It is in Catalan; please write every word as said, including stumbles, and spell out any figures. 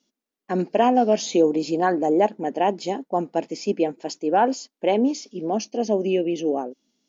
Emprar la versió original del llargmetratge quan participi en festivals, premis i mostres audiovisuals.